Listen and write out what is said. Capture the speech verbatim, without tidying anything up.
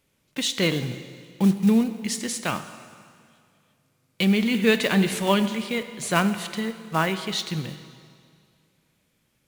Bestellen. Und nun ist es da. Emily hörte eine freundliche, sanfte, weiche Stimme.